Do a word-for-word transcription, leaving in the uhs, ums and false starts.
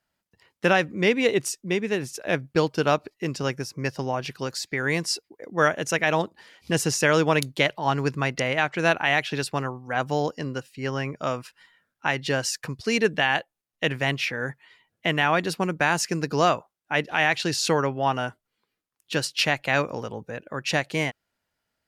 that I've maybe it's maybe that it's, I've built it up into like this mythological experience where it's like I don't necessarily want to get on with my day after that. I actually just want to revel in the feeling of I just completed that adventure and now I just want to bask in the glow. I I actually sort of want to just check out a little bit or check in.